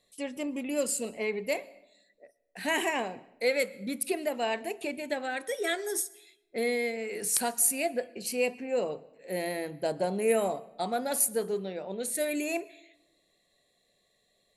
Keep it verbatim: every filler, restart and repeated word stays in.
Yetiştirdim biliyorsun evde. Ha ha, evet bitkim de vardı, kedi de vardı. Yalnız e, saksıya da- şey yapıyor, e, dadanıyor. Ama nasıl dadanıyor onu söyleyeyim.